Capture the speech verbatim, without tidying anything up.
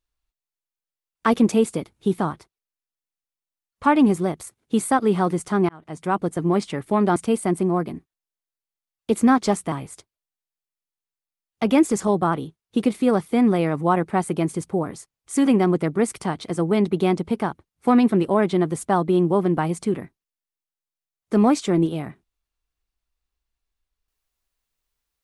I can taste it, he thought. Parting his lips, he subtly held his tongue out as droplets of moisture formed on his taste-sensing organ. It's not just iced. Against his whole body, he could feel a thin layer of water press against his pores, soothing them with their brisk touch as a wind began to pick up, forming from the origin of the spell being woven by his tutor. The moisture in the air.